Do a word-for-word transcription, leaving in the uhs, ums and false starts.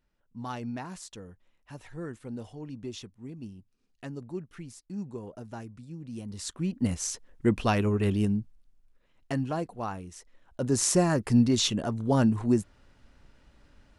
My master hath heard from the holy Bishop Remy and the good priest Ugo of thy beauty and discreetness, replied Aurelian, and likewise of the sad condition of one who is